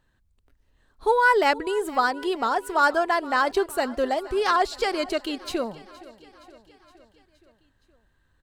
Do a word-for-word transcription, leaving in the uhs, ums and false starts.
હું આ લેબનીઝ વાનગીમાં સ્વાદોના નાજુક સંતુલનથી આશ્ચર્યચકિત છું.